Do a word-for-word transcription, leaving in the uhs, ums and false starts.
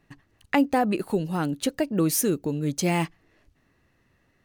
Anh ta bị khủng hoảng trước cách đối xử của người cha.